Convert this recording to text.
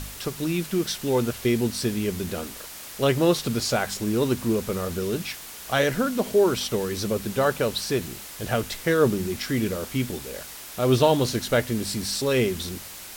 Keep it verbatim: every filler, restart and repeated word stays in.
took leave to explore the fabled city of the Dunmer. Like most of the Saxhleel that grew up in our village, I had heard the horror stories about the Dark Elf city and how terribly they treated our people there. I was almost expecting to see slaves and